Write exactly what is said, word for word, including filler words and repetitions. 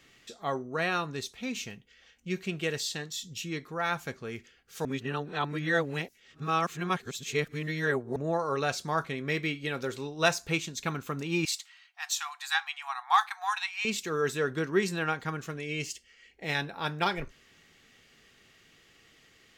around this patient, you can get a sense geographically from, you know, more or less marketing. Maybe, you know, there's less patients coming from the east. And so does that mean you want to market more to the east, or is there a good reason they're not coming from the east? And I'm not going to